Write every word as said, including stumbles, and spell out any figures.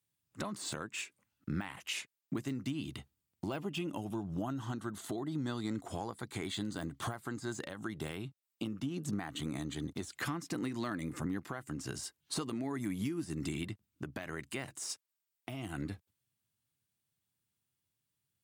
Don't search. Match with Indeed. Leveraging over one hundred forty million qualifications and preferences every day, Indeed's matching engine is constantly learning from your preferences. So the more you use Indeed, the better it gets. And